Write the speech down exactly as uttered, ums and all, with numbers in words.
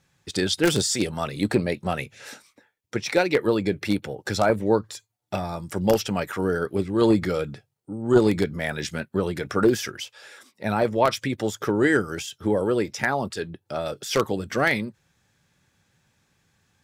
There's, there's a sea of money. You can make money, but you got to get really good people. Because I've worked um, for most of my career with really good, really good management, really good producers. And I've watched people's careers who are really talented uh, circle the drain